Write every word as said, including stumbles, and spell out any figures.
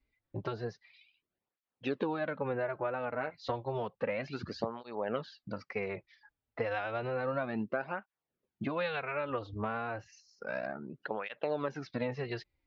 Entonces, yo te voy a recomendar a cuál agarrar. Son como tres los que son muy buenos, los que te da- van a dar una ventaja. Yo voy a agarrar a los más, eh, como ya tengo más experiencia, yo